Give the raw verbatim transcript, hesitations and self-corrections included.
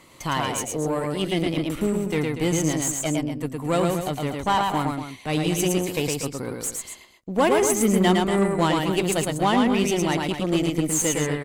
ties or even improve their business and the growth of their platform by using Facebook groups. What is the number one, give us like one reason why people need to consider